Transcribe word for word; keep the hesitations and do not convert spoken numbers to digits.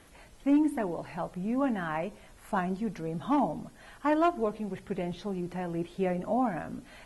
things that will help you and I find your dream home. I love working with Prudential Utah Elite here in Orem,